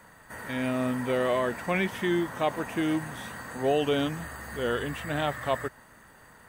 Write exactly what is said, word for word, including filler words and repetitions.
And there are twenty-two copper tubes rolled in. They're inch and a half copper